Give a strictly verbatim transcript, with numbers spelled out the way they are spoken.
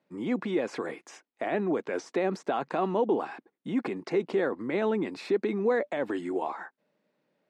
U P S rates. And with the Stamps dot com mobile app, you can take care of mailing and shipping wherever you are.